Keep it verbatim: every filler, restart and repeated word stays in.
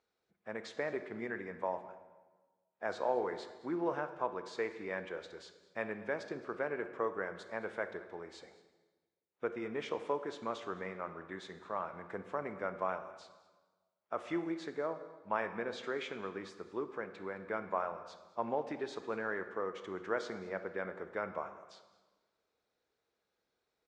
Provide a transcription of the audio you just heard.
and expanded community involvement. As always, we will have public safety and justice, and invest in preventative programs and effective policing. But the initial focus must remain on reducing crime and confronting gun violence. A few weeks ago, my administration released the Blueprint to End Gun Violence, a multidisciplinary approach to addressing the epidemic of gun violence.